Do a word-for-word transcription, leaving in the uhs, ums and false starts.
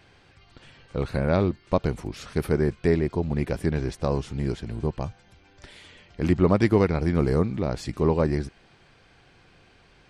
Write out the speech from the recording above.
El general Papenfuss, jefe de telecomunicaciones de Estados Unidos en Europa, el diplomático Bernardino León, la psicóloga y ex